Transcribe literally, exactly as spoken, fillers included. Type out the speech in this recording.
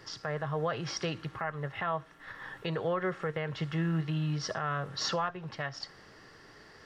by the Hawaii State Department of Health in order for them to do these uh, swabbing tests.